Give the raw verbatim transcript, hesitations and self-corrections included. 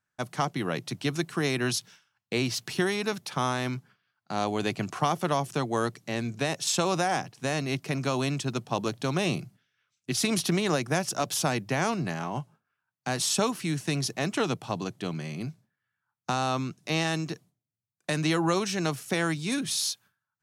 have copyright, to give the creators a period of time uh, where they can profit off their work, and that so that then it can go into the public domain. It seems to me like that's upside down now, as so few things enter the public domain, um, and and the erosion of fair use